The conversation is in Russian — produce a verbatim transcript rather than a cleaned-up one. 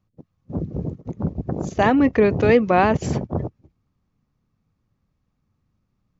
самый крутой бас